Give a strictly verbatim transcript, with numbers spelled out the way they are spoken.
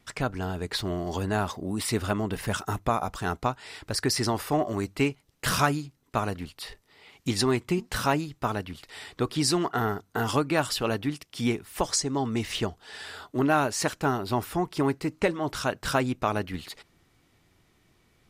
remarquable hein, avec son renard, où c'est vraiment de faire un pas après un pas, parce que ces enfants ont été trahis par l'adulte. Ils ont été trahis par l'adulte. Donc ils ont un, un regard sur l'adulte qui est forcément méfiant. On a certains enfants qui ont été tellement tra- trahis par l'adulte.